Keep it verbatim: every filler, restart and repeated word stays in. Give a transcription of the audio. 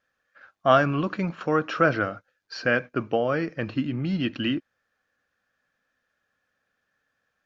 "I'm looking for a treasure," said the boy, and he immediately